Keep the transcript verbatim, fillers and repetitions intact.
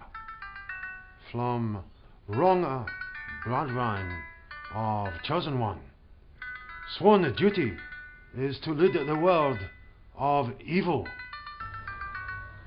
from wrong uh, bloodline of chosen one. Sworn duty is to rid the world of evil.